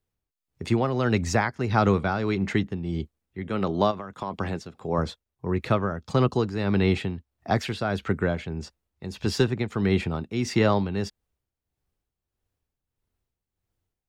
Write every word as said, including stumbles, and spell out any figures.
If you want to learn exactly how to evaluate and treat the knee, you're going to love our comprehensive course where we cover our clinical examination, exercise progressions, and specific information on A C L, meniscus,